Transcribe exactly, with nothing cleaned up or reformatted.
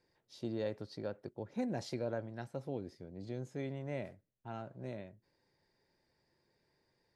知り合いと違って、こう、変なしがらみなさそうですよね。純粋にね、あ、ね、